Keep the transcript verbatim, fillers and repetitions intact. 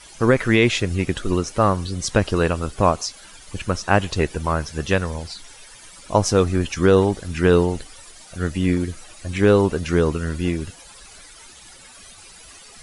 For recreation he could twiddle his thumbs and speculate on the thoughts which must agitate the minds of the generals. Also he was drilled and drilled and reviewed and drilled and drilled and reviewed.